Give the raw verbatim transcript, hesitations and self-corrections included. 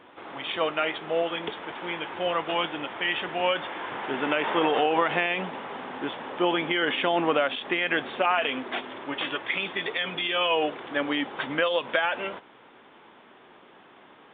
We show nice moldings between the corner boards and the fascia boards. There's a nice little overhang. This building here is shown with our standard siding, which is a painted M D O, and then we mill a batten.